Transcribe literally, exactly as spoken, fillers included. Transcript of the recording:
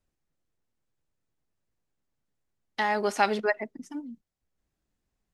Ah, eu gostava de Black Eyed Peas também.